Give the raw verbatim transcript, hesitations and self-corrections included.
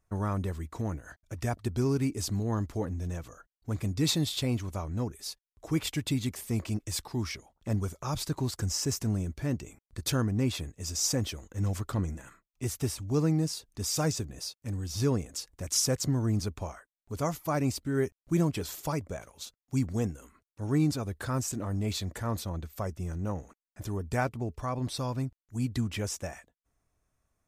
around every corner, adaptability is more important than ever. When conditions change without notice, quick strategic thinking is crucial. And with obstacles consistently impending, determination is essential in overcoming them. It's this willingness, decisiveness, and resilience that sets Marines apart. With our fighting spirit, we don't just fight battles, we win them. Marines are the constant our nation counts on to fight the unknown. And through adaptable problem solving, we do just that.